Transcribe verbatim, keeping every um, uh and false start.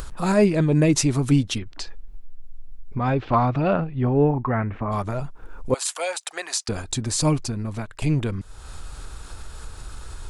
I am a native of Egypt. My father, your grandfather, was first minister to the Sultan of that kingdom.